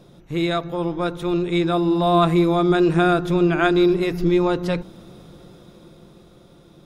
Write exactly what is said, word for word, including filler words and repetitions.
هي قربة إلى الله ومنهاة عن الإثم وتك